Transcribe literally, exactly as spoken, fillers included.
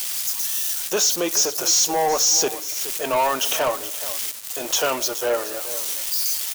This makes it the smallest city in Orange County in terms of area.